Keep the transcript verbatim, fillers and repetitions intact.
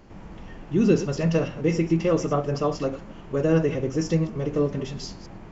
Users must enter basic details about themselves like whether they have existing medical conditions.